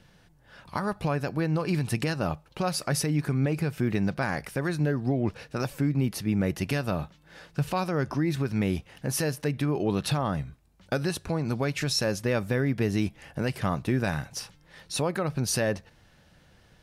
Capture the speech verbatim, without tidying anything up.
I reply that we're not even together. Plus, I say you can make her food in the back. There is no rule that the food needs to be made together. The father agrees with me and says they do it all the time. At this point, the waitress says they are very busy and they can't do that. So I got up and said,